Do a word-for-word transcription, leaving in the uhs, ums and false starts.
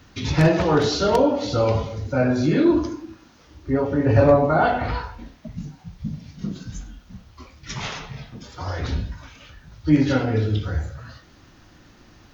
ten or so, so if that is you, feel free to head on back. All right. Please join me as we pray.